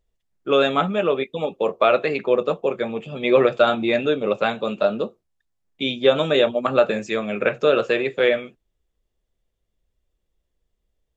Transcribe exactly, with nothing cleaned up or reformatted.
Lo demás me lo vi como por partes y cortos porque muchos amigos lo estaban viendo y me lo estaban contando y ya no me llamó más la atención. El resto de la serie fue